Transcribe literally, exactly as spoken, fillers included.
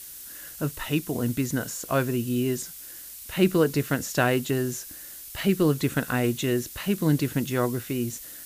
of people in business over the years, people at different stages, people of different ages, people in different geographies,